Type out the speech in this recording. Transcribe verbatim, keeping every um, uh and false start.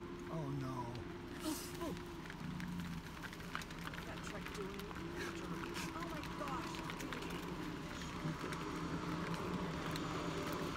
Oh no. Oh, oh. That truck doing Oh my gosh.